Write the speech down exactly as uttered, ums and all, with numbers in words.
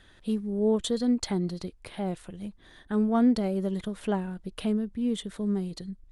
He watered and tended it carefully, and one day the little flower became a beautiful maiden.